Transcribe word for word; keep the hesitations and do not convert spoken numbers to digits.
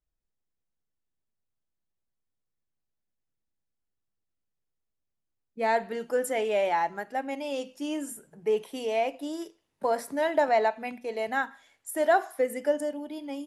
यार बिल्कुल सही है यार। मतलब मैंने एक चीज देखी है कि पर्सनल डेवलपमेंट के लिए ना सिर्फ फिजिकल जरूरी नहीं,